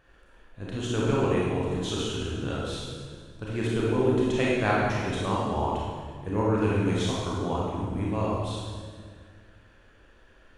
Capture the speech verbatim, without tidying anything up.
And his nobility will have consisted in this, that he has been willing to take that which he does not want, in order that he may succor one whom he loves.